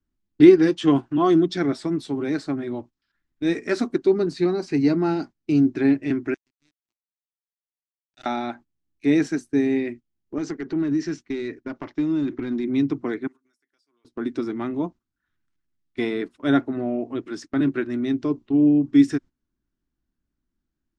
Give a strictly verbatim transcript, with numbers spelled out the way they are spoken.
Sí, de hecho, no hay mucha razón sobre eso, amigo. Eh, eso que tú mencionas se llama entre, empre- ah, que es este, por eso que tú me dices que a partir de un emprendimiento, por ejemplo, en este caso los palitos de mango, que era como el principal emprendimiento, tú viste